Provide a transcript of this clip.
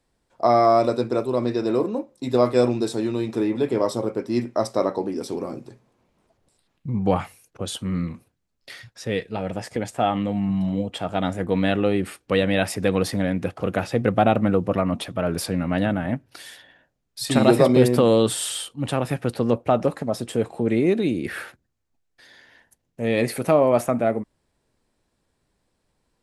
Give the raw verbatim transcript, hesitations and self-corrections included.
a la temperatura media del horno y te va a quedar un desayuno increíble que vas a repetir hasta la comida seguramente. Buah, pues mm, sí, la verdad es que me está dando muchas ganas de comerlo y f- voy a mirar si tengo los ingredientes por casa y preparármelo por la noche para el desayuno de mañana, ¿eh? Muchas Sí, yo gracias por también. estos, muchas gracias por estos dos platos que me has hecho descubrir y uf, eh, he disfrutado bastante la comida.